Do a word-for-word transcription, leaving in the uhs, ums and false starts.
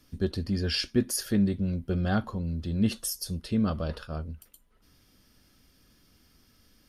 Bitte diese spitzfindigen Bemerkungen, die nichts zum Thema beitragen.